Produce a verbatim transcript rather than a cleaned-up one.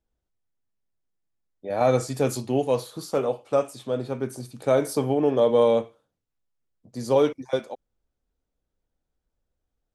Ja, das sieht halt so doof aus, frisst halt auch Platz. Ich meine, ich habe jetzt nicht die kleinste Wohnung, aber die sollten halt auch.